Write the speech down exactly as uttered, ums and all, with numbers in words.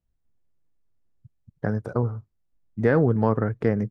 كانت أول دي أول مرة كانت